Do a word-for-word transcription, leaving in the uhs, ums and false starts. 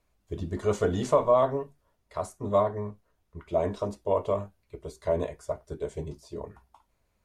Für die Begriffe Lieferwagen, Kastenwagen und Kleintransporter gibt es keine exakte Definition.